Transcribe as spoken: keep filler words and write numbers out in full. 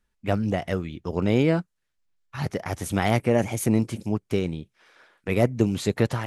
جامده قوي اغنيه. هت... هتسمعيها كده تحس ان انت في مود تاني. بجد موسيقتها